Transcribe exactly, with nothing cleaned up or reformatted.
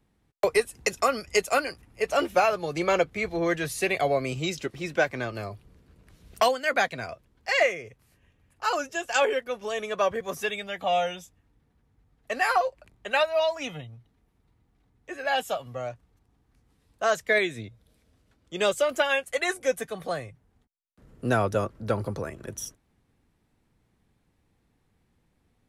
It's it's un it's un it's unfathomable the amount of people who are just sitting. Oh, well, I mean, he's he's backing out now. Oh, and they're backing out. Hey, I was just out here complaining about people sitting in their cars, and now and now they're all leaving. Isn't that something, bruh? That's crazy. You know, sometimes it is good to complain. No, don't don't complain. It's